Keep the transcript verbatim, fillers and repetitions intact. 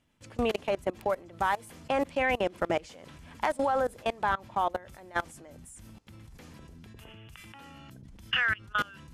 communicates important device and pairing information, as well as inbound caller announcements. Pairing mode.